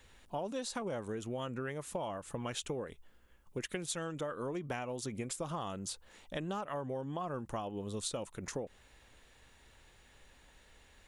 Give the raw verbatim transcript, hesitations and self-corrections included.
All this, however, is wandering afar from my story, which concerns our early battles against the Hans and not our more modern problems of self-control.